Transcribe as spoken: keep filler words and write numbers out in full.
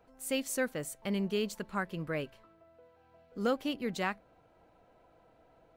safe surface and engage the parking brake. Locate your jack.